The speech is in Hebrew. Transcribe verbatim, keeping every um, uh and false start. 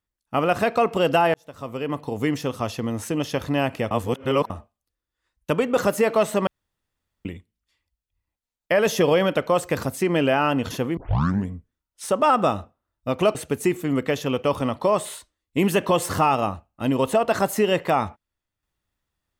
אבל אחרי כל פרידה יש את החברים הקרובים שלך שמנסים לשכנע כי העבודה לא קרה. תביט בחצי הכוס המלאה. אלה שרואים את הכוס כחצי מלאה נחשבים סבבה, רק לא ספציפיים בקשר לתוכן הכוס. אם זה כוס חרה, אני רוצה אותה חצי ריקה.